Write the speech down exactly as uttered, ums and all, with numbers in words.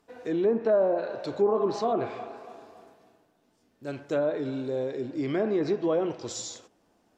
اللي انت تكون رجل صالح. ده انت الايمان يزيد وينقص.